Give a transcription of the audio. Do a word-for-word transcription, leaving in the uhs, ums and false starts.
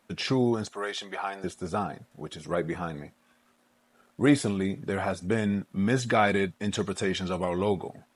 the true inspiration behind this design, which is right behind me. Recently, there has been misguided interpretations of our logo,